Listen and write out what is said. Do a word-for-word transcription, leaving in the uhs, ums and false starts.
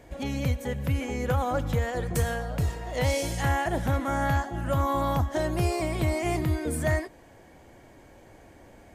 هیت پیرا کرده ای ارحم راه